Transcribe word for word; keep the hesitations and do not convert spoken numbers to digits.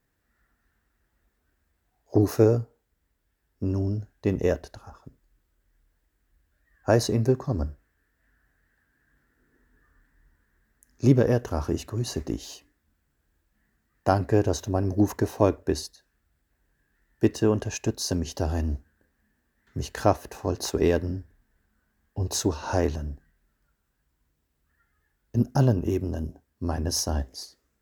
Rufe nun den Erddrachen. Heiße ihn willkommen. Lieber Erddrache, ich grüße dich. Danke, dass du meinem Ruf gefolgt bist. Bitte unterstütze mich darin, mich kraftvoll zu erden und zu heilen. In allen Ebenen meines Seins.